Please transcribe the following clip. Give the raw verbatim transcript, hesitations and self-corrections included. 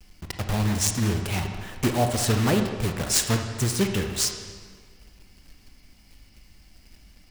Upon his steel cap, the officer might take us for deserters.